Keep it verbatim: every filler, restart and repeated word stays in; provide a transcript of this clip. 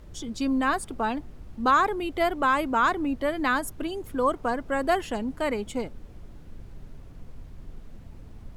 Gymnast પણ બાર metre by બાર મીટરના spring floor પર પ્રદર્શન કરે છે.